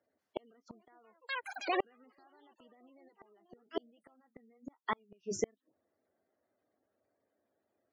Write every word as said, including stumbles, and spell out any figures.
El resultado, reflejado en la pirámide de población, indica una tendencia a envejecer.